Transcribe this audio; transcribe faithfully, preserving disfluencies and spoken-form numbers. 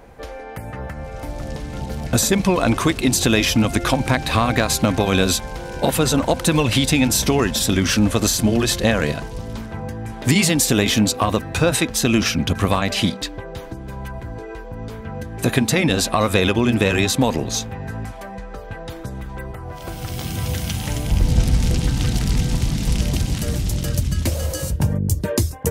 A simple and quick installation of the compact Haargastner boilers offers an optimal heating and storage solution for the smallest area. These installations are the perfect solution to provide heat. The containers are available in various models.